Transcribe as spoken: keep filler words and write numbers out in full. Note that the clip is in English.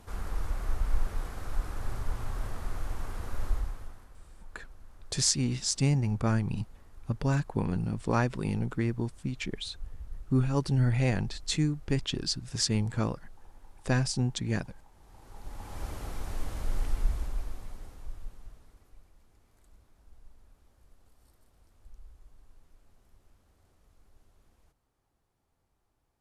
To see, standing by me, a black woman of lively and agreeable features, who held in her hand two bitches of the same color, fastened together.